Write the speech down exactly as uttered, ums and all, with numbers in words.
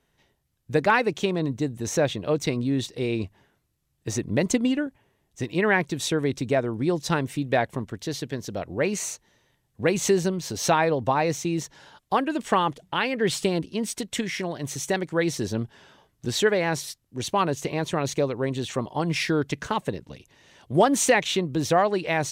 The guy that came in and did the session, Oteng, used a, is it Mentimeter? It's an interactive survey to gather real-time feedback from participants about race, racism, societal biases. Under the prompt, I understand institutional and systemic racism, the survey asked respondents to answer on a scale that ranges from unsure to confidently. One section bizarrely asked